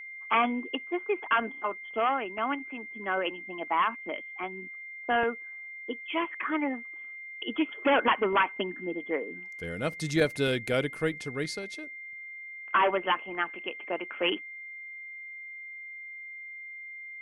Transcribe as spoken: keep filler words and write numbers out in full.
And it's just this untold story. No one seems to know anything about it. And so it just kind of, it just felt like the right thing for me to do. Fair enough. Did you have to go to Crete to research it? I was lucky enough to get to go to Crete.